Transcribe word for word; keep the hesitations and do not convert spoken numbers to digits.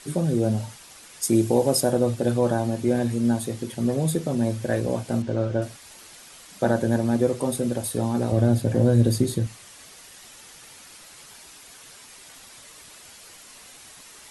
Muy bueno. Si puedo pasar dos, tres horas metido en el gimnasio escuchando música, me distraigo bastante, la verdad, para tener mayor concentración a la hora de hacer los ejercicios.